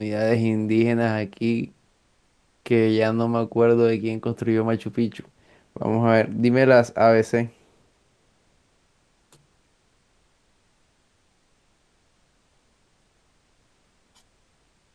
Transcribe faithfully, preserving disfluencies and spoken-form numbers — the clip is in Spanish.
comunidades indígenas aquí que ya no me acuerdo de quién construyó Machu Picchu. Vamos a ver, dime las A B C.